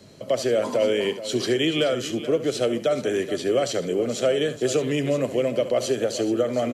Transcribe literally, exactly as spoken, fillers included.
Capaz hasta de sugerirle a sus propios habitantes de que se vayan de Buenos Aires, esos mismos no fueron capaces de asegurarnos a